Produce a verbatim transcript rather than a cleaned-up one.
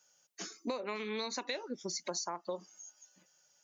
Boh, non, non sapevo che fossi passato.